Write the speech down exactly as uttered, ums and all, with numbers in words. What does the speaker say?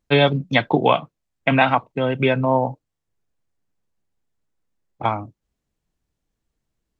Chơi nhạc cụ ạ. Em đang học chơi piano. Vâng.